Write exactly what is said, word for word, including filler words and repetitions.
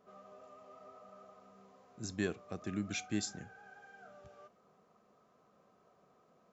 сбер а ты любишь песни